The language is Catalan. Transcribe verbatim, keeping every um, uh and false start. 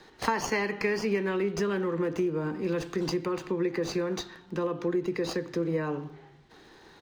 Fa cerques i analitza la normativa i les principals publicacions de la política sectorial.